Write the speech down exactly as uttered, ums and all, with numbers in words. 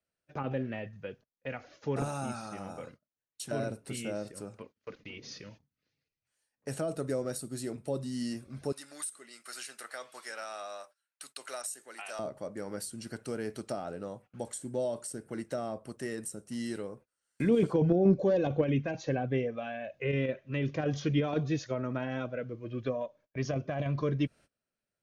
Pavel Nedved. Era fortissimo per Ah, me. certo, Fortissimo, certo. for- fortissimo. E tra l'altro abbiamo messo così un po' di, un po' di muscoli in questo centrocampo che era tutto classe e Eh, qualità. Qua abbiamo messo un giocatore totale, no? Box to box, qualità, potenza, tiro. Lui comunque la qualità ce l'aveva, eh, e nel calcio di oggi secondo me avrebbe potuto risaltare ancora di più.